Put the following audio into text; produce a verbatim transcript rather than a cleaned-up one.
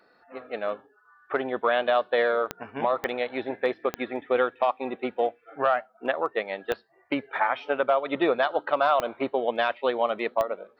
you know, putting your brand out there, mm-hmm. marketing it, using Facebook, using Twitter, talking to people, right, networking, and just be passionate about what you do, and that will come out, and people will naturally want to be a part of it.